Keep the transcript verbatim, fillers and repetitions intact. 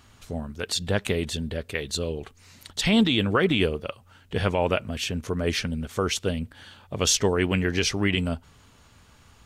form that's decades and decades old. It's handy in radio, though, to have all that much information in the first thing of a story when you're just reading a